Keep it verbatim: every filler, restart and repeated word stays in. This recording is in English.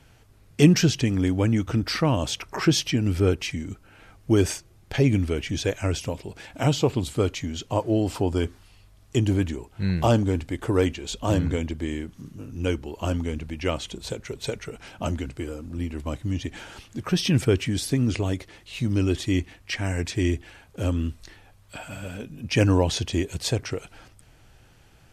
Interestingly, when you contrast Christian virtue with pagan virtue, say Aristotle, Aristotle's virtues are all for the individual. Mm. I'm going to be courageous, I'm mm. going to be noble, I'm going to be just, et cetera, et cetera. I'm going to be a leader of my community. The Christian virtues, things like humility, charity, um, uh, generosity, et cetera,